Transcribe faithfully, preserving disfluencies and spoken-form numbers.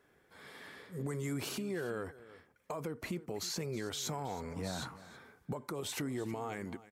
When you hear other people sing your songs, yeah. what goes through your mind